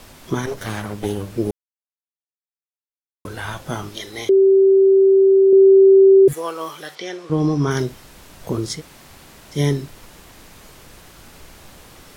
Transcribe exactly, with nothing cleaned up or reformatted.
man karo biro la pam yene volo la ten romo man konsi ten